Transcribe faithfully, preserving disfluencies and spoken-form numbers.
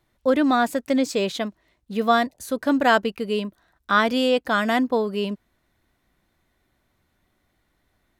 ഒരു മാസത്തിനു ശേഷം യുവാൻ സുഖം പ്രാപിക്കുകയും ആര്യയെ കാണാൻ പോവുകയും